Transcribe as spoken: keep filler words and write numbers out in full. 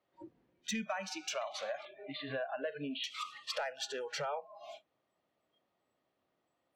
Two basic trowels here. This is a eleven inch stainless steel trowel.